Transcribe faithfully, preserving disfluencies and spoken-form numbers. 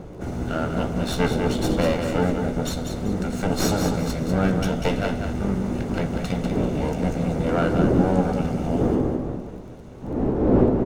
Not necessarily to spare food, because the facilities in Rome are bigger. People tend to be living in their own world.